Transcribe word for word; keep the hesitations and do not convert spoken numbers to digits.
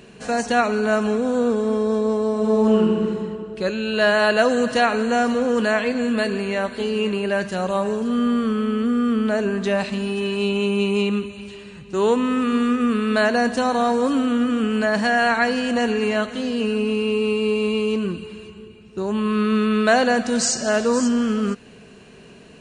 فتعلمون كلا لو تعلمون علم اليقين لترون الجحيم ثم لترونها عين اليقين ثم لتسألن